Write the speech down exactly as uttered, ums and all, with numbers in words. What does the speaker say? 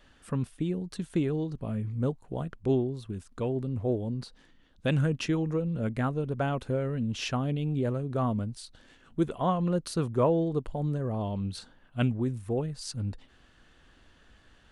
From field to field by milk-white bulls with golden horns, then her children are gathered about her in shining yellow garments, with armlets of gold upon their arms, and with voice and